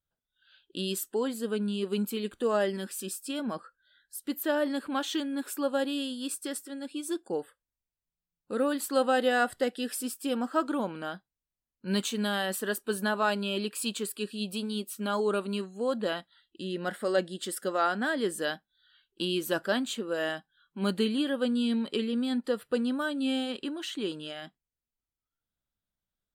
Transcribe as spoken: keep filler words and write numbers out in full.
и использование в интеллектуальных системах специальных машинных словарей естественных языков. Роль словаря в таких системах огромна, начиная с распознавания лексических единиц на уровне ввода и морфологического анализа и заканчивая моделированием элементов понимания и мышления.